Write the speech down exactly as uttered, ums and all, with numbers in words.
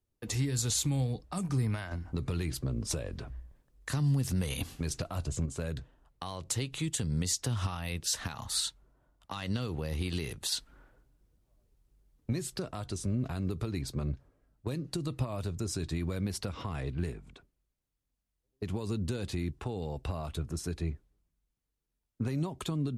But he is a small, ugly man, the policeman said. Come with me, Mister Utterson said. I'll take you to Mister Hyde's house. I know where he lives. Mister Utterson and the policeman went to the part of the city where Mister Hyde lived. It was a dirty, poor part of the city. They knocked on the